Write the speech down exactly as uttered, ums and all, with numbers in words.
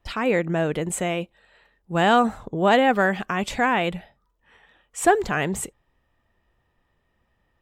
tired mode and say, well, whatever, I tried. Sometimes